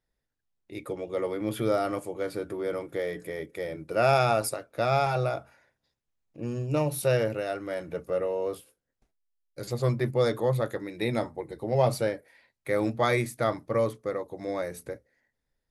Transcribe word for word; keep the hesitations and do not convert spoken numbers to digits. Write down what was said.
Y como que los mismos ciudadanos fue que se tuvieron que, que, que entrar, sacarla. Mm, No sé realmente, pero es- esos son tipos de cosas que me indignan, porque ¿cómo va a ser que un país tan próspero como este